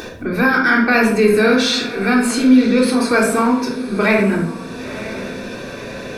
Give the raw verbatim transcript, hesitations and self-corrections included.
vingt impasse des Oches, vingt-six mille deux cent soixante Brennes